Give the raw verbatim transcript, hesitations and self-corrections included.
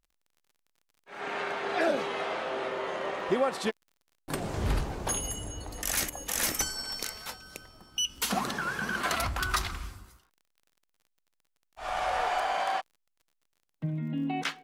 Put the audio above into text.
He wants to.